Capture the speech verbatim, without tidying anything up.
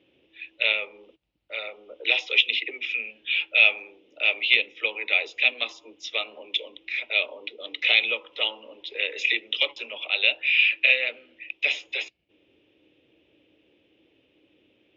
ähm, ähm, lasst euch nicht impfen, ähm, ähm, hier in Florida ist kein Maskenzwang und, und, äh, und, und kein Lockdown und äh, es leben trotzdem noch alle. Ähm, das, das